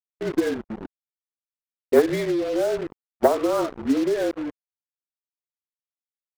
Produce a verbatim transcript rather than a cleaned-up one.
Evi veren bana bilir.